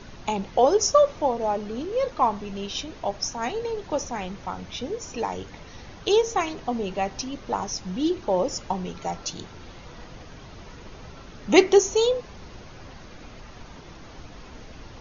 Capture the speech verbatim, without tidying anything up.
and also for our linear combination of sine and cosine functions like a sine omega t plus b cos omega t. With the same